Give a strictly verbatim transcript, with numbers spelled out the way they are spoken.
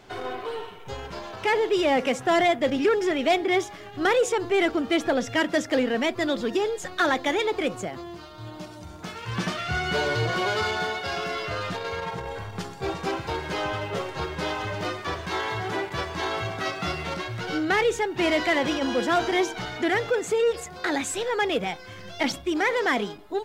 Cada dia a aquesta hora, de dilluns a divendres, Mari Sampere contesta les cartes que li remeten els oients a la cadena tretze. Mari Sampere cada dia amb vosaltres, donant consells a la seva manera. Estimada Mari, un